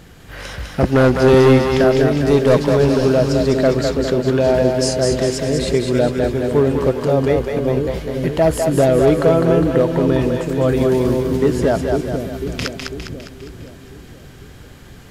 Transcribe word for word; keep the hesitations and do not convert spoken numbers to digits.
আপনার যে যে ডকুমেন্টগুলো আছে, যে কাগজপত্রগুলো সাইটে আছে সেগুলো আপনাকে পূরণ করতে হবে এবং attach the requirement document for your visa.